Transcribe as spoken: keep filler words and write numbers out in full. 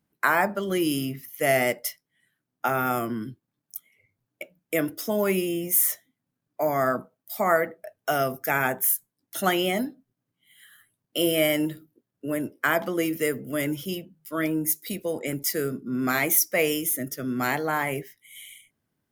I believe that um, employees are part of God's plan. And when I believe that when he brings people into my space, into my life,